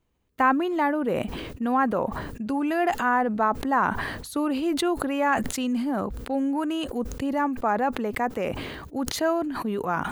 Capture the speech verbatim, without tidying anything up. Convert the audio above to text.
ᱛᱟᱢᱤᱞᱱᱟᱲᱩ ᱨᱮ ᱱᱚᱣᱟ ᱫᱚ ᱫᱩᱞᱟᱹᱲ ᱟᱨ ᱵᱟᱯᱞᱟ ᱥᱩᱨᱦᱤᱡᱩᱜ ᱨᱮᱭᱟᱜ ᱪᱤᱱᱦᱟᱹ ᱯᱚᱝᱜᱩᱱᱤ ᱩᱛᱛᱷᱤᱨᱟᱢ ᱯᱚᱨᱚᱵᱽ ᱞᱮᱠᱟᱛᱮ ᱩᱪᱷᱟᱹᱱ ᱦᱩᱭᱩᱜᱼᱟ ᱾